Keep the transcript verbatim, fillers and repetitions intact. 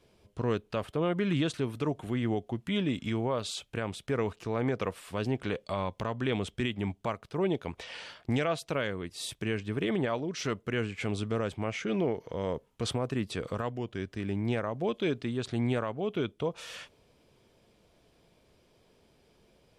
про этот автомобиль. Если вдруг вы его купили и у вас прям с первых километров возникли а, проблемы с передним парктроником, не расстраивайтесь прежде времени, а лучше, прежде чем забирать машину, а, посмотрите, работает или не работает, и если не работает, то